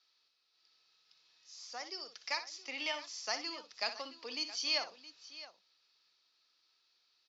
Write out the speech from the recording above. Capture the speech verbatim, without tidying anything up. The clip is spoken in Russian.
Салют, как стрелял салют, как он полетел.